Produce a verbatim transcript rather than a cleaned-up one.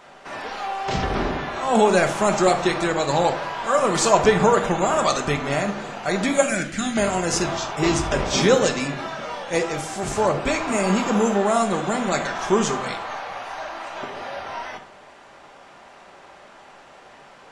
Oh, that front drop kick there by the Hulk. Earlier we saw a big hurricanrana by the big man. I do got to comment on his, his agility. For, for a big man, he can move around the ring like a cruiserweight.